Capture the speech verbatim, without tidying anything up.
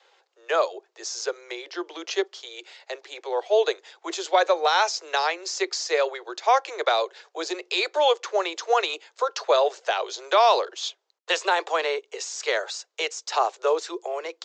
No, this is a major blue chip key and people are holding, which is why the last nine six sale we were talking about was in April of twenty twenty for twelve thousand dollars. This nine point eight is scarce. It's tough. Those who own it